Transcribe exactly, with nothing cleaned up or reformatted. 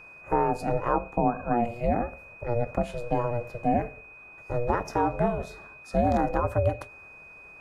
has an out port right here, and it pushes down into there, and that's how it goes. So yeah, don't forget to